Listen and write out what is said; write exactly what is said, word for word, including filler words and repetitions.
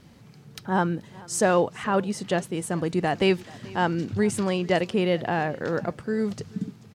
Um, so how do you suggest the Assembly do that? They've um, recently dedicated uh, or approved